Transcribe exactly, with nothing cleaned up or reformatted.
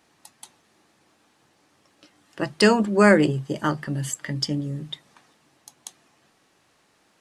But don't worry, the alchemist continued.